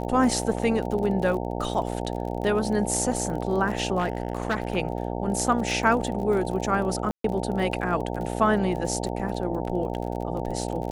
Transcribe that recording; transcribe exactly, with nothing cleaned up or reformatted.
Twice the thing at the window coughed. There was an incessant lash-like cracking, when some shouted words which I was unable to make out, and finally the staccato report of a pistol.